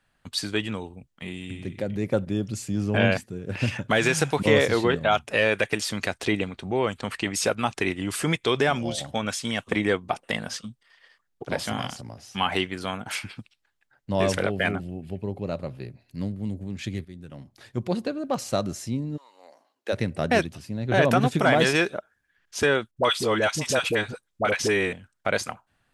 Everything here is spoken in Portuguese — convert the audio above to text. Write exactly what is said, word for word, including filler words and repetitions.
Eu preciso ver de novo. De- E. Cadê, cadê? Preciso, onde É. está? Mas esse é porque Não eu, assisti, go- não. a- é daqueles filmes que a trilha é muito boa, então eu fiquei viciado na trilha. E o filme todo é a Ó, musicona, assim, a trilha batendo, assim. Parece nossa, uma, massa, massa. uma revisona. Não, eu Esse vale a vou, vou, pena. vou, vou procurar pra ver. Não, não, não cheguei a ver ainda, não. Eu posso até ter passado assim, não ter atentado É, direito assim, né? Que eu é, tá geralmente eu no fico Prime. Às mais. vezes você Dá, pode dá olhar assim, tempo, você dá acha que tempo, dá parece tempo. ser. Parece não.